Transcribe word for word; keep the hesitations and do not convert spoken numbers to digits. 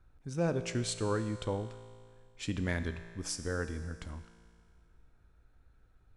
"Is that a true story you told?" she demanded with severity in her tone.